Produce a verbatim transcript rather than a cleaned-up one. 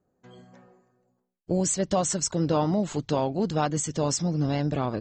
U Svetosavskom domu u Futogu dvadeset osmog novembra ove